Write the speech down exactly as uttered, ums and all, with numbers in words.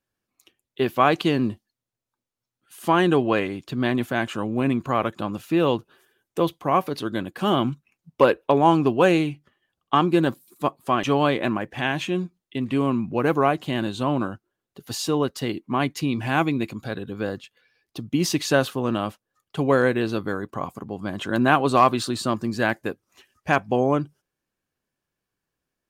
if I can find a way to manufacture a winning product on the field, those profits are going to come. But along the way, I'm going to f- find joy and my passion in doing whatever I can as owner to facilitate my team having the competitive edge to be successful enough to where it is a very profitable venture. And that was obviously something, Zach, that Pat Bowlen